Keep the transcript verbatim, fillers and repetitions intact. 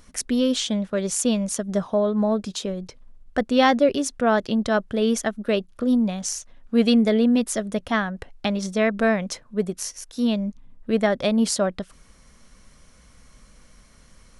expiation for the sins of the whole multitude. But the other is brought into a place of great cleanness within the limits of the camp, and is there burnt with its skin without any sort of